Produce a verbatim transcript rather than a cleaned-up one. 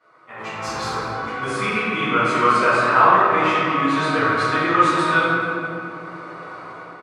The C D P lets you assess how your patient uses their vestibular system